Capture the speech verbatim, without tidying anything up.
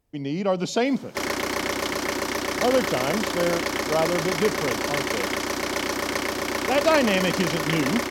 we need are the same thing. Other times, they're rather a bit different, aren't they? That dynamic isn't new.